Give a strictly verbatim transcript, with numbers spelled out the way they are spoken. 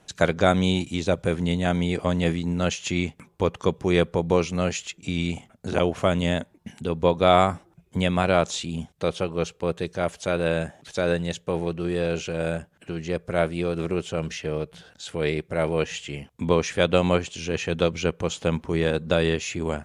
skargami i zapewnieniami o niewinności podkopuje pobożność i zaufanie do Boga, nie ma racji. To, co go spotyka, wcale, wcale nie spowoduje, że ludzie prawi odwrócą się od swojej prawości, bo świadomość, że się dobrze postępuje, daje siłę.